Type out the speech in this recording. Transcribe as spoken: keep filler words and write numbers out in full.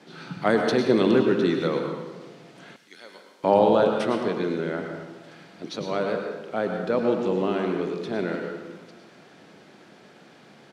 I've taken a liberty, though. You have all that trumpet in there, and so I, I doubled the line with a tenor.